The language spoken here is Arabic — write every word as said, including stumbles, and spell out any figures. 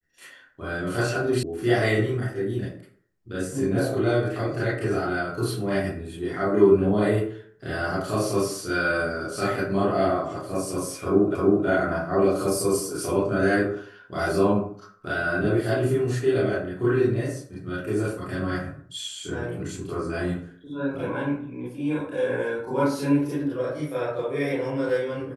وما ينفعش حد يش- وفي عيانين محتاجينك، بس الناس كلها بتحاول تركز على قسم واحد، مش بيحاولوا ان هو ايه، آه، هتخصص آه، صحة مرأة أو هتخصص حقوق حقوق لا أنا هحاول أتخصص إصابات ملاعب وعظام. فده بيخلي فيه مشكلة بقى إن كل الناس متمركزة في مكان واحد، مش ايوه. مش متوزعين. خصوصاً كمان ان في آه، كبار سن كتير دلوقتي، فطبيعي ان هم دايما